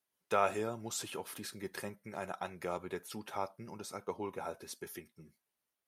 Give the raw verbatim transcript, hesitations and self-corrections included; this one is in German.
Daher muss sich auf diesen Getränken eine Angabe der Zutaten und des Alkoholgehaltes befinden.